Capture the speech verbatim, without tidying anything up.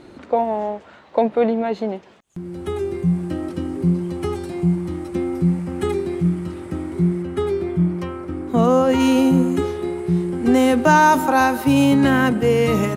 qu'on peut l'imaginer.